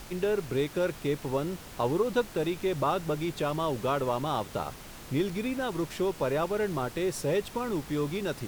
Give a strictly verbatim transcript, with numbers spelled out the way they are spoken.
સાઇન્ડર breaker કેપવન અવરોધક તરીકે બાગ બગીચામાં ઉગાડવામાં આવતા, નીલગિરીના વૃક્ષો પર્યાવરણ માટે સહેજ પણ ઉપયોગી નથી.